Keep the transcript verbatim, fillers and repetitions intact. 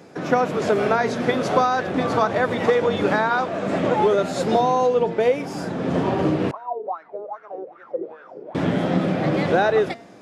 Truss with some nice pin spots, pin spot every table you have with a small little base. Oh my God, I'm gonna have to get some of this. That is